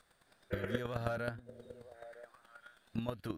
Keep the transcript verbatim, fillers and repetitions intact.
ವ್ಯವಹಾರ ಮತ್ತು